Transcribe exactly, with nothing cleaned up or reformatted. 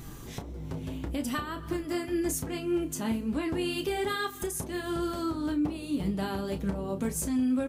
It happened in the springtime when we get off the school, and me and Alec Robertson were